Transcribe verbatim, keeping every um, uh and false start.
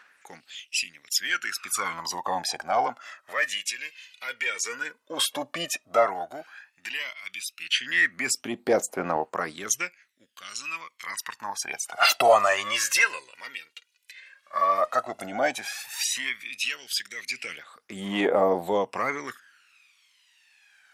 синего цвета и специальным звуковым сигналом, водители обязаны уступить дорогу для обеспечения беспрепятственного проезда указанного транспортного средства. Что она и не сделала. Момент. А, как вы понимаете, все, дьявол всегда в деталях. И а, в правилах